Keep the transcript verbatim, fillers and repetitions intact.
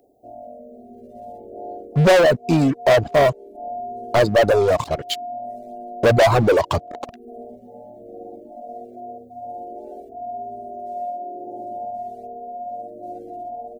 باید این آبها از بدن خارج و با هم ملاقات بکنیم.